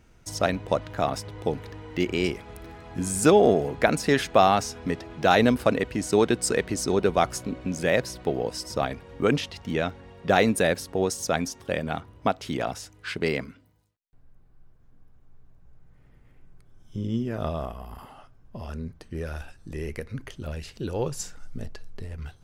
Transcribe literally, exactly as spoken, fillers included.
sein podcast punkt de. So, ganz viel Spaß mit deinem von Episode zu Episode wachsenden Selbstbewusstsein wünscht dir dein Selbstbewusstseinstrainer Matthias Schwem. Ja, und wir legen gleich los mit dem